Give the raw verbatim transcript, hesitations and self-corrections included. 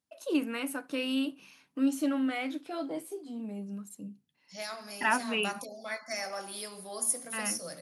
quis, né, só que aí no ensino médio que eu decidi mesmo, assim. Realmente, ah, Travei. bateu o martelo ali, eu vou ser É. professora.